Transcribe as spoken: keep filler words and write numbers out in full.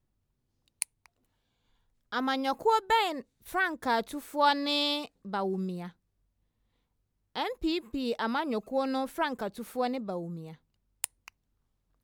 Amanyɔkuo bɛn frankaatofoɔ ne Bawumia. N P P amanyɔkuo no frankaatofoɔ ne Bawumia.